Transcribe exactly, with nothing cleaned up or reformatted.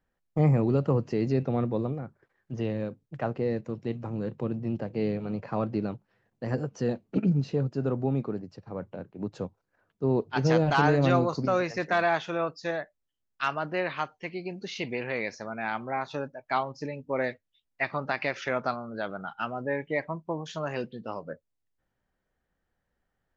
হ্যাঁ হ্যাঁ, ওগুলো তো হচ্ছে। এই যে তোমার বললাম না যে কালকে তো প্লেট ভাঙলো, এর পরের দিন তাকে মানে খাবার দিলাম, দেখা যাচ্ছে সে হচ্ছে ধরো বমি করে দিচ্ছে খাবারটা আর কি, বুঝছো? তো আচ্ছা, এভাবে তার আসলে যে মানে অবস্থা খুবই হয়েছে টেনশন। তারা আসলে হচ্ছে আমাদের হাত থেকে কিন্তু সে বের হয়ে গেছে, মানে আমরা আসলে কাউন্সিলিং করে এখন তাকে আর ফেরত আনানো যাবে না, আমাদেরকে এখন প্রফেশনাল হেল্প নিতে হবে।